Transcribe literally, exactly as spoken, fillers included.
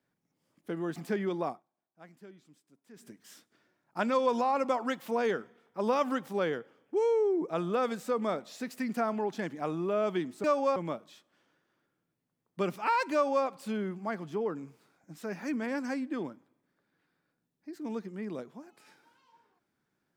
February can tell you a lot. I can tell you some statistics. I know a lot about Ric Flair. I love Ric Flair. Woo! I love it so much. sixteen-time world champion. I love him so much. But if I go up to Michael Jordan and say, hey, man, how you doing? He's going to look at me like, what?